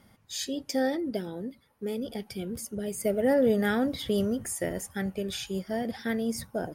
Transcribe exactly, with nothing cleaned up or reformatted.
She turned down many attempts by several renowned remixers until she heard Honey's work.